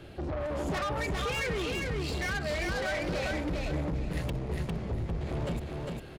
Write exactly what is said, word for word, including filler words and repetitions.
Sour cherry! Strawberry shortcake!